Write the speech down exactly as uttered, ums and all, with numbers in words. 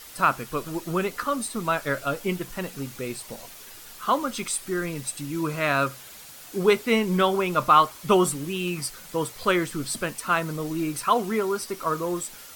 topic, but w when it comes to my uh, independent league baseball, how much experience do you have within knowing about those leagues, those players who have spent time in the leagues? How realistic are those